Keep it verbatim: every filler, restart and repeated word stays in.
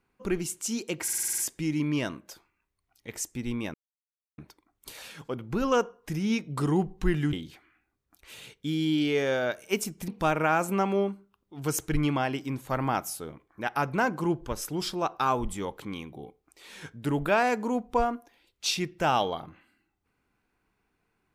провести эксперимент. Эксперимент. Вот было три группы людей. И эти три по-разному воспринимали информацию. Одна группа слушала аудиокнигу, другая группа читала.